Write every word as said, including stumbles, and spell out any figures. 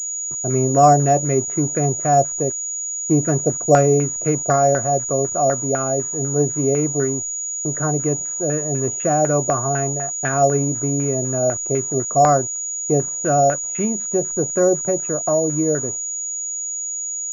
I mean, Larned made two fantastic defensive plays. Kate Pryor had both R B Is, and Lizzie Avery, who kind of gets uh, in the shadow behind Allie B and uh, Casey Ricard, gets uh, she's just the third pitcher all year to